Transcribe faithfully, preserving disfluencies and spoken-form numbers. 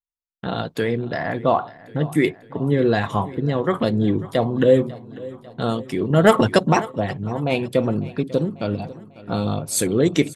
Ờ, tụi em đã gọi nói chuyện cũng như là họp với nhau rất là nhiều trong đêm. Ờ, kiểu nó rất là cấp bách và nó mang cho mình một cái tính gọi là ờ, xử lý kịp